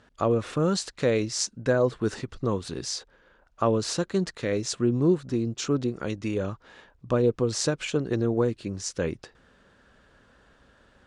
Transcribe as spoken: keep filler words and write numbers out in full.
Our first case dealt with hypnosis. Our second case removed the intruding idea by a perception in a waking state.